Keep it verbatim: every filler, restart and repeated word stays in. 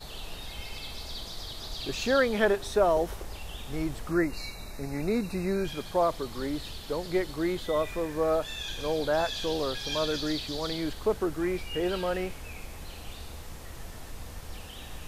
The shearing head itself needs grease, and you need to use the proper grease. Don't get grease off of uh, an old axle or some other grease. You want to use clipper grease, pay the money.